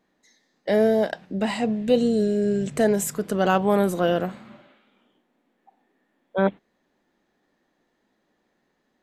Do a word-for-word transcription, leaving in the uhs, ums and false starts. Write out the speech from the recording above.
أه بحب التنس، كنت بلعبه وانا صغيرة. أه